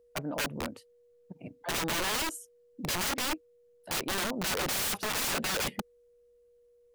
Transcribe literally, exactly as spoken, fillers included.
of an old wound. Okay. Are there more ways? Maybe. Uh, you know, it's